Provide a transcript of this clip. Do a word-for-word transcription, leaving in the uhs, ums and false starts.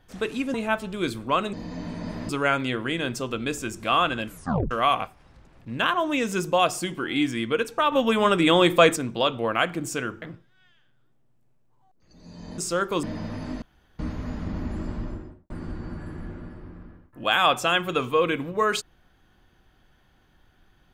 But even they have to do is run and around the arena until the mist is gone and then f her off. Not only is this boss super easy, but it's probably one of the only fights in Bloodborne I'd consider. The circles. Wow, time for the voted worst